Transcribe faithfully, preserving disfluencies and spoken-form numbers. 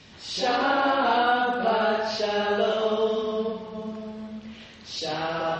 Shabbat Shalom. Shabbat